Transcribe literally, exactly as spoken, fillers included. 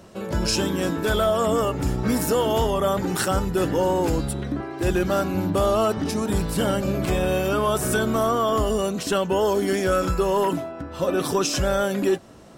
گوشه دلم میذارم خنده هات، دل من بد جوری تنگه واسه من. شبای یلدا حال خوش رنگ